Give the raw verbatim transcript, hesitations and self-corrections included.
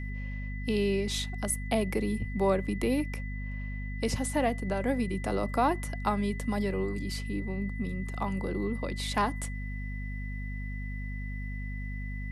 és az egri borvidék, és ha szereted a rövid italokat, amit magyarul úgy is hívunk, mint angolul, hogy shot,